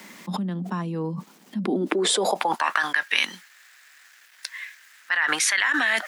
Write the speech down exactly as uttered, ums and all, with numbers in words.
ako ng payo na buong puso ko pong tatanggapin. Maraming salamat!